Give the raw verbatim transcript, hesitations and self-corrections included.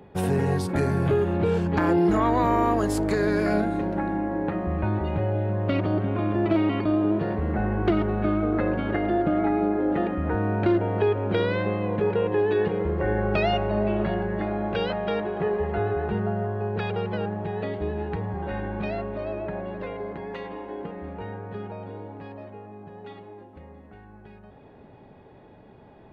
Feels good, I know it's good.